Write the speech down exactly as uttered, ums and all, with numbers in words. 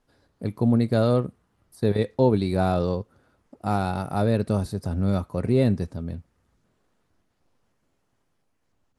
El comunicador se ve obligado a, a ver todas estas nuevas corrientes también.